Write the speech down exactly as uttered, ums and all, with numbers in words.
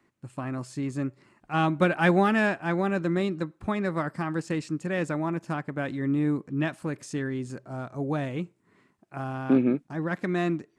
the final season. Um, but I want to, I want to, the main, the point of our conversation today is I want to talk about your new Netflix series, uh, Away. Uh, mm-hmm. I recommend